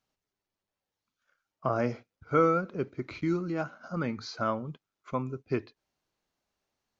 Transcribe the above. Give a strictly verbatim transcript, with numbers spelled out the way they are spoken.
I heard a peculiar humming sound from the pit.